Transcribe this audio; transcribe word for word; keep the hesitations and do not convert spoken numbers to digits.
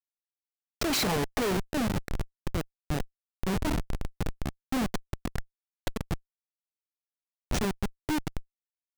这首对应